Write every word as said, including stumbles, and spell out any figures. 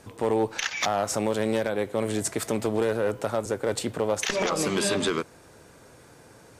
podporu a samozřejmě Radekon vždycky v tomto bude tahat za kratší provaz. Já si myslím, že